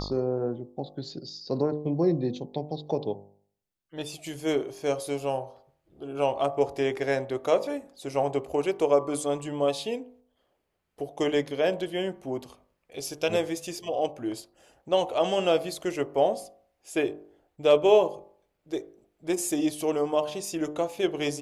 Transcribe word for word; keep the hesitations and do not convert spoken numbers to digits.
Euh, je pense que c'est- ça doit être une bonne idée. Tu t'en penses quoi, toi? Mais si tu veux faire ce genre, genre apporter les graines de café, ce genre de projet, tu auras besoin d'une machine pour que les graines deviennent une poudre. Et c'est un Ouais. investissement en plus. Donc, à mon avis, ce que je pense, c'est d'abord d'e- d'essayer sur le marché si le café brésilien